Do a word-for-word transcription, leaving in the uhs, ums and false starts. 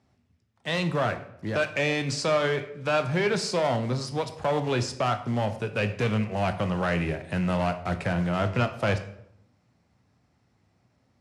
And great. Yeah. But, and so they've heard a song. This is what's probably sparked them off that they didn't like on the radio. And they're like, okay, I'm going to open up Facebook.